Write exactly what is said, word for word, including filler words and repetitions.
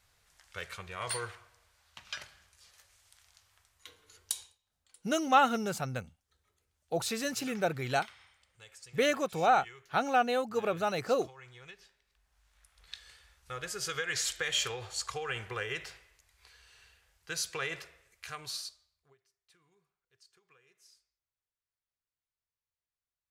bei Candiabar. नों मा होननो सानदों? अक्सिजेन सिलिन्डार गैला? बे गथ'आ हां लानायाव गोब्राब जानायखौ? Now this is a very special scoring blade. This blade comes with two, it's two blades.